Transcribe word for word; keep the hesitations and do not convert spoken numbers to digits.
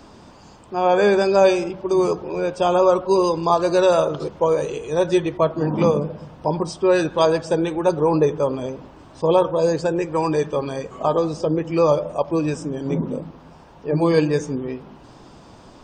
అదేవిధంగా ఇప్పుడు చాలా వరకు మా దగ్గర ఎనర్జీ డిపార్ట్మెంట్లో పంప్డ్ స్టోరేజ్ ప్రాజెక్ట్స్ అన్నీ కూడా గ్రౌండ్ అవుతూ ఉన్నాయి, సోలార్ ప్రాజెక్ట్స్ అన్నీ గ్రౌండ్ అవుతూ ఉన్నాయి. ఆ రోజు సమ్మిట్లో అప్రూవ్ చేసింది అన్నీ కూడా ఎంఓఎల్ చేసింది.